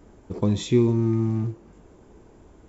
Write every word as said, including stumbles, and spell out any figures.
consume